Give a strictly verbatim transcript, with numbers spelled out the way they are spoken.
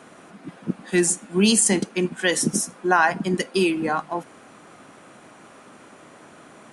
His recent interests lie in the area of